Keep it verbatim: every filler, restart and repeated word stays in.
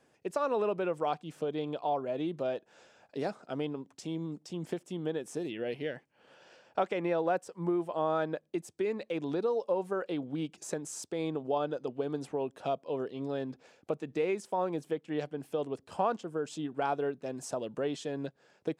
it's on a little bit of rocky footing already, but yeah, I mean, team team fifteen minute city right here. Okay, Neil, let's move on. It's been a little over a week since Spain won the Women's World Cup over England, but the days following its victory have been filled with controversy rather than celebration. The